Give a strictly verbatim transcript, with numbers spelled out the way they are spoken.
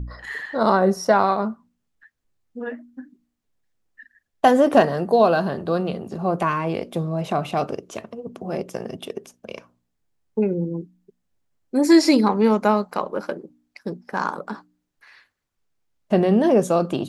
好好笑哦。对，但是可能过了很多年之后，大家也就会笑笑的讲，也不会真的觉得怎么样。嗯，但是幸好没有到搞得很很尬了。可能那个时候的